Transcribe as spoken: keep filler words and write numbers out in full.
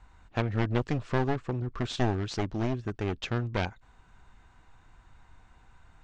Having heard nothing further from their pursuers, they believed that they had turned back.